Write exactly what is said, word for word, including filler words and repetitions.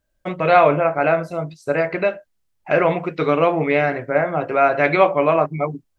كام طريقه اقولها لك عليها مثلا في السريع كده، حلوه ممكن تجربهم يعني، فاهم؟ هتبقى هتعجبك والله العظيم قوي.